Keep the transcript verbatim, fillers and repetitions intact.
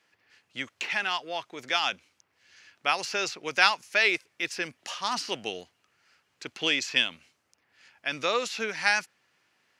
You cannot walk with God. The Bible says without faith, it's impossible to please Him. And those who have